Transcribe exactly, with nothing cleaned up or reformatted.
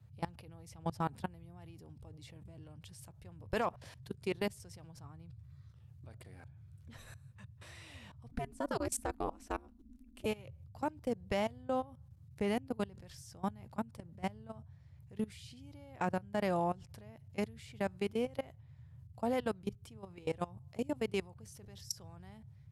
e anche noi siamo sani, tranne mio marito un po' di cervello non ci sta più un po', però tutto il resto siamo sani. Vai a cagare. Ho pensato questa cosa, che quanto è bello, vedendo quelle persone, quanto è bello riuscire ad andare oltre e riuscire a vedere qual è l'obiettivo vero. E io vedevo queste persone